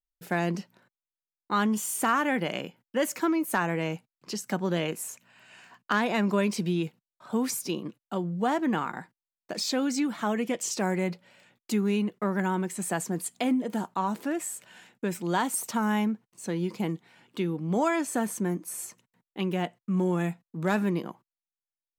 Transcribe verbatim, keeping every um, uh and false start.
friend. On Saturday, this coming Saturday, just a couple days, I am going to be hosting a webinar that shows you how to get started doing ergonomics assessments in the office with less time so you can do more assessments and get more revenue.